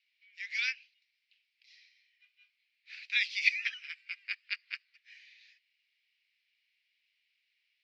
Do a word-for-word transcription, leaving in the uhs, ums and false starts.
You good? Thank you.